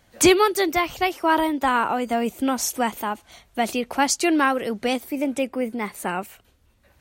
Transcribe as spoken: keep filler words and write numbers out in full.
Dim ond yn dechrau chwarae'n dda oedd e wythnos diwethaf, felly'r cwestiwn mawr yw beth fydd yn digwydd nesaf.